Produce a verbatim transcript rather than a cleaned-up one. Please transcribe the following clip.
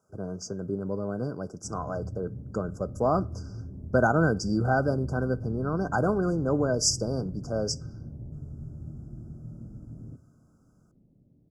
Panarin shouldn't have been able to win it. Like, it's not like they're going flip-flop. But I don't know, do you have any kind of opinion on it? I don't really know where I stand because